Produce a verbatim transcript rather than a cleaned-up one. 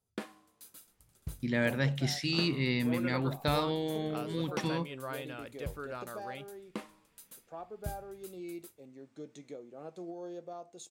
Y la verdad es que sí, eh, me, me ha gustado mucho.